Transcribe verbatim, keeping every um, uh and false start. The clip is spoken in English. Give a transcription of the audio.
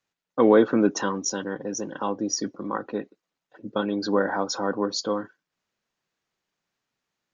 Away from the town centre is an Aldi supermarket and Bunnings Warehouse hardware store.